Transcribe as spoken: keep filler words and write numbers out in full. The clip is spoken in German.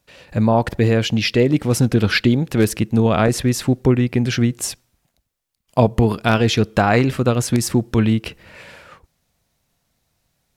eine marktbeherrschende Stellung, was natürlich stimmt, weil es gibt nur eine Swiss Football League in der Schweiz. Aber er ist ja Teil von dieser Swiss Football League.